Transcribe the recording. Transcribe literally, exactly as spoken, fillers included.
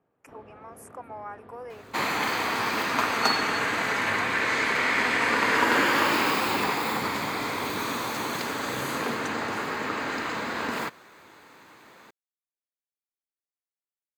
Que juguemos como algo de